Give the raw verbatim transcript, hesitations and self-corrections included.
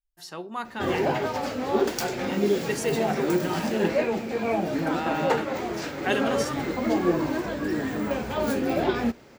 نفسه وما كان يعني يعني البلاي ستيشن على منصة